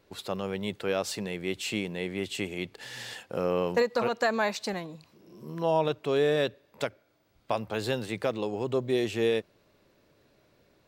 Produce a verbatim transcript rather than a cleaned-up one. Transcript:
Ustanovení, to je asi největší, největší hit. Tedy tohle téma ještě není. No ale to je, tak pan prezident říká dlouhodobě, že